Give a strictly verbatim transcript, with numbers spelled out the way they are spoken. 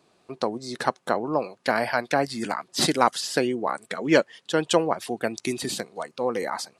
港島以及九龍界限街以南設立四環九約，將中環附近建設成維多利亞城